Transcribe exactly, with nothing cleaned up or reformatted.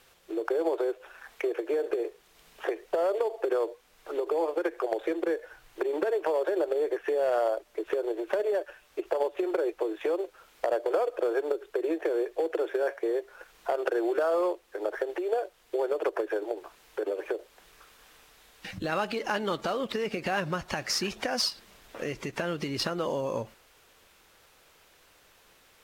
lo que vemos es que efectivamente se está dando, pero lo que vamos a hacer es, como siempre, brindar información en la medida que sea que sea necesaria, y estamos siempre a disposición para colaborar, trayendo experiencia de otras ciudades que han regulado en Argentina o en otros países del mundo, de la región. La V A C, ¿han notado ustedes que cada vez más taxistas este, están utilizando o